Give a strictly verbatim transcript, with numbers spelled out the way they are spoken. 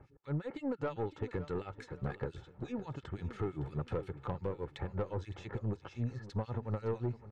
When making the Double Chicken Deluxe at Macca's, we wanted to improve on a perfect combo of tender Aussie chicken with cheese, tomato and aioli.